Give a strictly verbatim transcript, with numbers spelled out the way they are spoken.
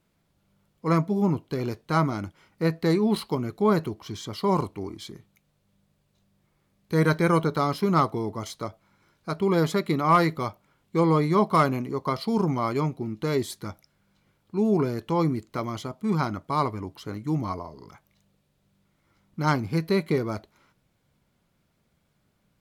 Olen puhunut teille tämän, ettei uskonne koetuksissa sortuisi. Teidät erotetaan synagogasta, ja tulee sekin aika, jolloin jokainen, joka surmaa jonkun teistä, luulee toimittavansa pyhän palveluksen Jumalalle. Näin he tekevät,